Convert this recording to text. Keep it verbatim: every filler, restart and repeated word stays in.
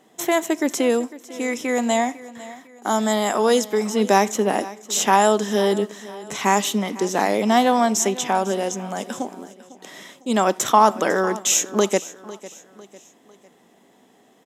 fanfic or two here, here and there. Um, and it always brings me back to that childhood, passionate desire. And I don't want to say childhood as in like, you know, a toddler or tr- like a